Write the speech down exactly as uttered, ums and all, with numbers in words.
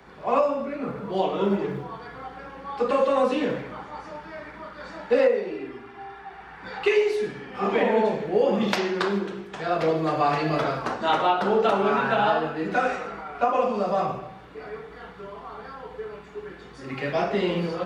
Olha o Breno. Bolão, menino. Tô, tô, tô nozinho. Ei. Que isso? Ah, pênalti. Porra, ligeiro. Aquela bola do Navarro, hein, mano? Navarro, puta, ah, ele tá... Dá a bola pro Navarro. Ele quer bater, hein?